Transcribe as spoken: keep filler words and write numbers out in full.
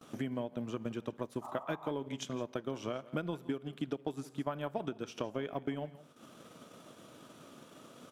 Mówimy o tym, że będzie to placówka ekologiczna, dlatego że będą zbiorniki do pozyskiwania wody deszczowej, aby ją